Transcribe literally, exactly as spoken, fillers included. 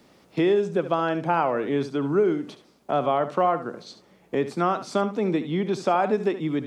His divine power is the root of our progress. It's not something that you decided that you would